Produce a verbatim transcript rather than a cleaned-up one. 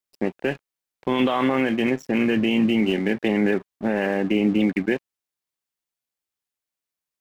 metre. Bunun da ana nedeni senin de değindiğin gibi, benim de e, değindiğim gibi